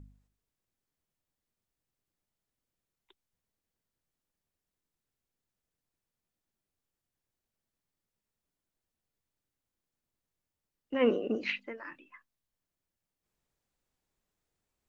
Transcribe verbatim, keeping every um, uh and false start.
那你你是在哪里呀？